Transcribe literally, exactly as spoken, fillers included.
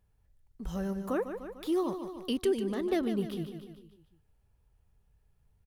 ভয়ংকৰ? কিয়? এইটো ইমান দামী নেকি?